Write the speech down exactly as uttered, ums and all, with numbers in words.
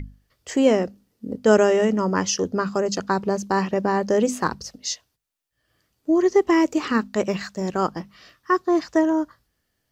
توی دارایی‌های نامشروط مخارج قبل از بهره برداری ثبت میشه. مورد بعدی حق اختراع. حق اختراع